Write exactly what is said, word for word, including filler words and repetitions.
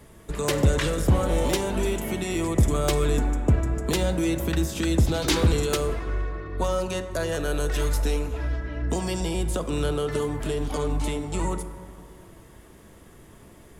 Just money. Me a do it for the youth who hold it. Me a do it for the streets, not money, yo. One get iron and a drugs thing. Who me need something and a dumpling hunting youth.